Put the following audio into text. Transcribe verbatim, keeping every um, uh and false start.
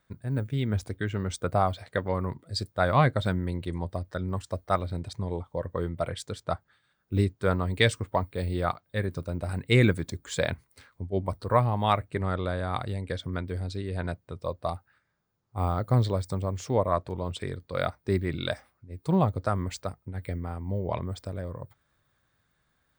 Ennen viimeistä kysymystä, tämä olisi ehkä voinut esittää jo aikaisemminkin, mutta ajattelin nostaa tällaisen tästä nollakorkoympäristöstä liittyen noihin keskuspankkeihin ja eritoten tähän elvytykseen. On pumpattu rahaa markkinoille ja Jenkeissä on menty ihan siihen, että tota, ää, kansalaiset on saanut suoraa tulonsiirtoja tilille. Niin tullaanko tämmöistä näkemään muualla myös täällä Euroopassa?